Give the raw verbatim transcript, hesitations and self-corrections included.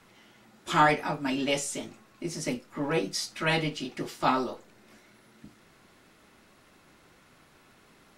part of my lesson. This is a great strategy to follow.